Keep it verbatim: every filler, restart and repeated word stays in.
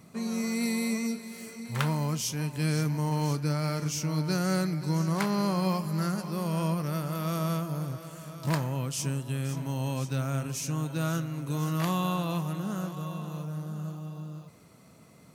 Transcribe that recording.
عاشق مادر شدن گناه ندارد، عاشق مادر شدن گناه ندارد.